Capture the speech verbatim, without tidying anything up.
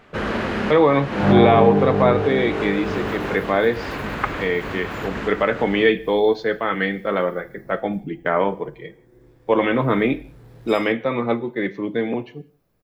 Pero bueno, la otra parte que dice que prepares, eh, que prepares comida y todo sepa a menta, la verdad es que está complicado porque, por lo menos a mí, la menta no es algo que disfrute mucho.